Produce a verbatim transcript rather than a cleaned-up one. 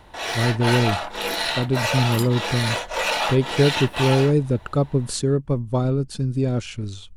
By the way, Cottage on a low tone. Take care to throw away that cup of syrup of violets in the ashes.